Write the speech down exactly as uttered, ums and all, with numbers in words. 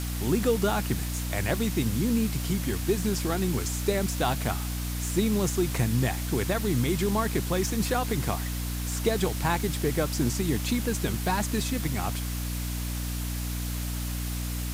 legal documents, and everything you need to keep your business running with Stamps dot com. Seamlessly connect with every major marketplace and shopping cart. Schedule package pickups and see your cheapest and fastest shipping options